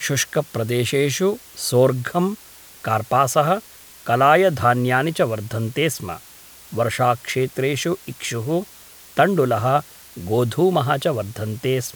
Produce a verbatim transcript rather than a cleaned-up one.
शुष्कप्रदेशेषु सोर्घम्, कार्पासः, कलायधान्यानि च वर्धन्ते स्म, वर्षाक्षेत्रेषु इक्षुः, तण्डुलः, गोधूमः च वर्धन्ते स्म।